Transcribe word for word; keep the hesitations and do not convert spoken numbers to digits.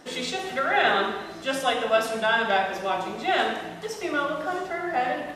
She shifted around, just like the Western Diamondback was watching Jim. This female would kind of turn her head